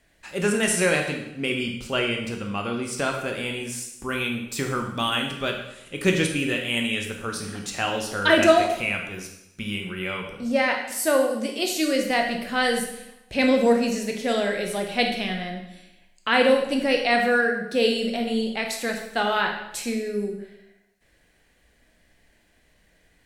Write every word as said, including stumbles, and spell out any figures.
It doesn't necessarily have to maybe play into the motherly stuff that Annie's bringing to her mind, but it could just be that Annie is the person who tells her I that don't... the camp is being reopened. Yeah, so the issue is that because Pamela Voorhees is the killer is like headcanon, I don't think I ever gave any extra thought to